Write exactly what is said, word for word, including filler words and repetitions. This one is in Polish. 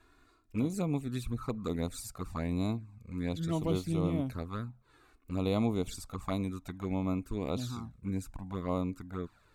No i zamówiliśmy hot doga, wszystko fajnie. Ja jeszcze no sobie wziąłem nie. kawę. No ale ja mówię, wszystko fajnie do tego momentu, aż Aha. nie spróbowałem tego